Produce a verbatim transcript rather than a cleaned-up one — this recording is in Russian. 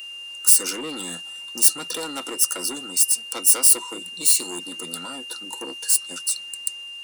К сожалению, несмотря на предсказуемость, под засухой и сегодня поднимают голод и смерть.